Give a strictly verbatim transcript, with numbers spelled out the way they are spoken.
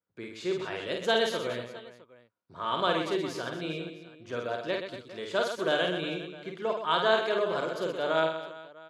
पेक्षे भायलेंच जालें सगळें. म्हामारीच्या दिसांनी जगांतल्या कितल्याशाच फुडाऱ्यांनी कितलो आदार केलो भारत सरकाराक.